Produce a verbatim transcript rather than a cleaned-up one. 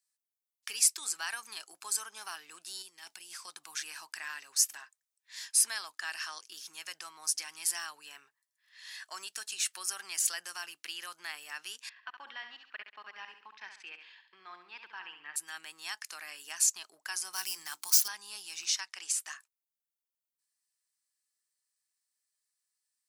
Kristus varovne upozorňoval ľudí na príchod Božieho kráľovstva. Smelo karhal ich nevedomosť a nezáujem. Oni totiž pozorne sledovali prírodné javy a podľa nich predpovedali počasie, no nedbali na znamenia, ktoré jasne ukazovali na poslanie Ježiša Krista.